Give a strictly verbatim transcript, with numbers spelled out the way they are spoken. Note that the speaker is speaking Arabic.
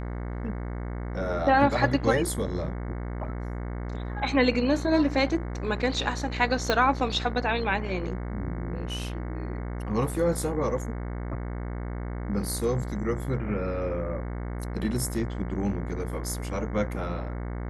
آه، تعرف هتبقى حد حد كويس؟ كويس ولا؟ احنا اللي جبناه السنة اللي فاتت ما كانش احسن حاجة الصراحة، فمش حابة اتعامل معاه تاني. ماشي. هو انا في واحد صاحبي اعرفه، بس هو فوتوغرافر ريل استيت ودرون وكده، فبس مش عارف بقى